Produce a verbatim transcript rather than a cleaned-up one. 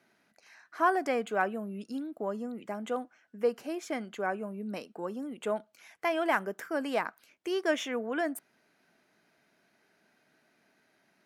Holiday 主要用于英国英语当中 ，vacation 主要用于美国英语中，但有两个特例啊。第一个是无论